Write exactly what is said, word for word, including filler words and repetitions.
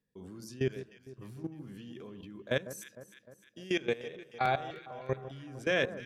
Vous irez. Vous, V O U S, irez, I R E Z.